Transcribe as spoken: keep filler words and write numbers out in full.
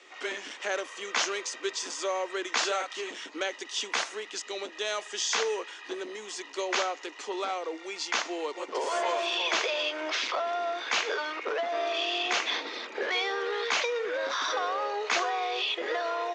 Had a few drinks, bitches already jocking. Mac the cute freak is going down for sure. Then the music go out, they pull out a Ouija board. What the fuck? Waiting for the rain, mirror in the hallway, no.